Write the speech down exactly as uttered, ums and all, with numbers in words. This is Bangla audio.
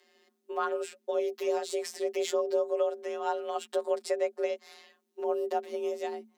মানুষ ঐতিহাসিক স্মৃতিসৌধগুলোর দেওয়াল নষ্ট করছে দেখলে মনটা ভেঙে যায়।